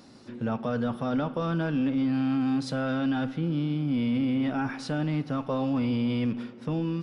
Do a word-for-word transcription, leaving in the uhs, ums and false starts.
لقد خلقنا الإنسان في أحسن تقويم ثم